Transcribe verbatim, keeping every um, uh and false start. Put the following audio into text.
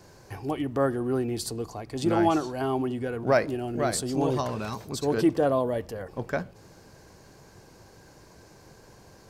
what your burger really needs to look like, because you nice. don't want it round when you got it, right. you know what I mean? Right. So you want to hollowed out. Looks so we'll good. keep that all right there. Okay.